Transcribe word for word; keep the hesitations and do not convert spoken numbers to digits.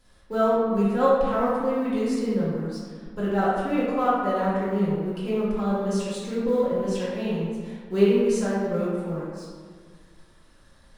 Well, we felt powerfully reduced in numbers, but about three o'clock that afternoon we came upon Mister Struble and Mister Haines waiting beside the road for us.